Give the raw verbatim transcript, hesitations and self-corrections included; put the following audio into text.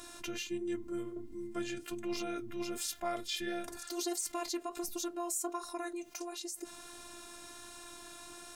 wcześniej nie będzie to duże, duże wsparcie. Duże wsparcie po prostu, żeby osoba chora nie czuła się z tym